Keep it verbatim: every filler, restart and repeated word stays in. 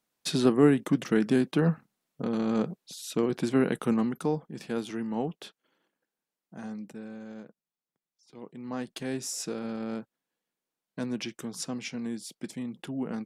This is a very good radiator, uh, so it is very economical. It has remote, and uh, so in my case uh, energy consumption is between two and